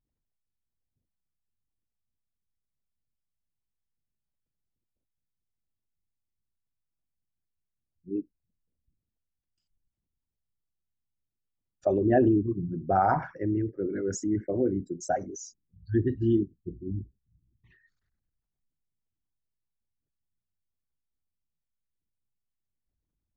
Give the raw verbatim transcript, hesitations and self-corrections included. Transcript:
E falou minha língua. Bar é meu programa assim, favorito de saídas. De- de-